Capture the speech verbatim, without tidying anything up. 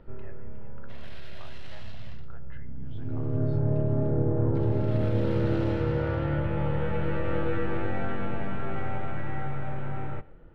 Canadian collected by Canadian country music artist